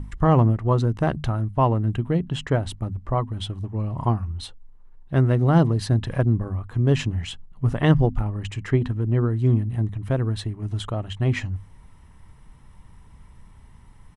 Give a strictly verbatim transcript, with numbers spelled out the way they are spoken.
Parliament was at that time fallen into great distress by the progress of the royal arms, and they gladly sent to Edinburgh commissioners with ample powers to treat of a nearer union and confederacy with the Scottish nation.